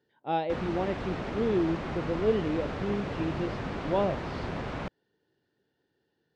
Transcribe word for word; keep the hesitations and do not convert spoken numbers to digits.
uh, if you wanted to prove the validity of who Jesus was.